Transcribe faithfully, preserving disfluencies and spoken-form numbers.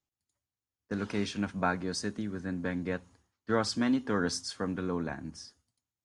The location of Baguio City within Benguet draws many tourists from the lowlands.